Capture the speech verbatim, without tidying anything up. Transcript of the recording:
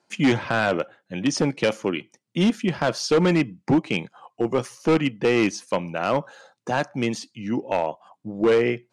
If you have, and listen carefully, if you have so many bookings over thirty days from now, that means you are way